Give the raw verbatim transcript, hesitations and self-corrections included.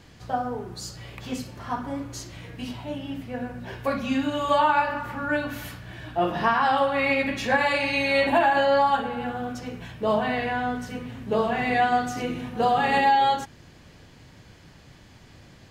Expose his puppet behavior, for you are the proof of how we betrayed her loyalty, loyalty, loyalty, loyalty.